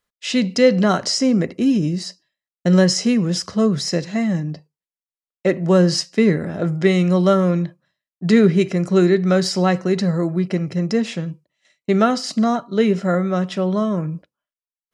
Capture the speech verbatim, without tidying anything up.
She did not seem at ease unless he was close at hand. It was fear of being alone, due, he concluded, most likely to her weakened condition. He must not leave her much alone.